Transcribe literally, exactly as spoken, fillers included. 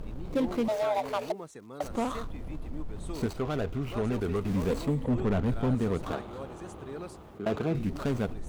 Tel prévu. Ce sera la douze journée de mobilisation contre la réforme des retraites. La grève du treize avril